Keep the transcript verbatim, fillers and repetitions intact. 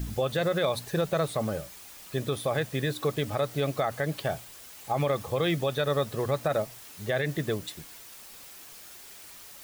बजारे अस्थिरतार समय किंतु शहे तीस कोटी भारतीयों आकांक्षा आमर घरोई बजारर दृढ़तार ग्यारंटी देउछि।